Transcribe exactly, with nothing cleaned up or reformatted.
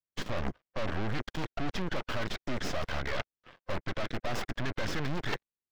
और रोहित की कोचिंग का खर्च एक साथ आ गया और पिता के पास इतने पैसे नहीं थे